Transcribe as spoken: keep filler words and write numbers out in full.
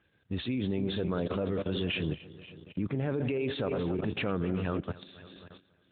This evening, said my clever physician, you can have a gay supper with the charming Countess.